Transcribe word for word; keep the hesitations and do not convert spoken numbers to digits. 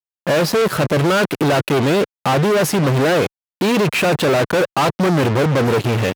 ऐसे खतरनाक इलाके में आदिवासी महिलाएं ई रिक्शा चलाकर आत्मनिर्भर बन रही हैं।